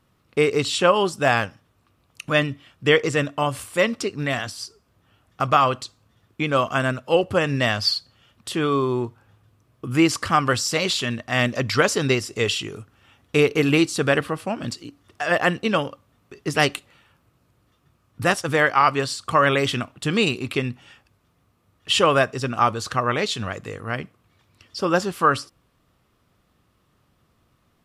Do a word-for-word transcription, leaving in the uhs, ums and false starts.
it, it shows that when there is an authenticness about, you know, and an openness to this conversation and addressing this issue, it, it leads to better performance. And, you know, it's like, that's a very obvious correlation to me. It can show that it's an obvious correlation right there, right? So that's the first